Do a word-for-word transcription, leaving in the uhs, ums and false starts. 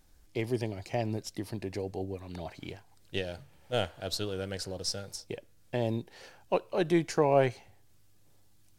everything I can that's different to job board when I'm not here. Yeah, no, absolutely. That makes a lot of sense. Yeah, and I, I do try